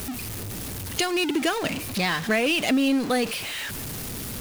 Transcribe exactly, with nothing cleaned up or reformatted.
don't need to be going. Yeah. Right? I mean, like,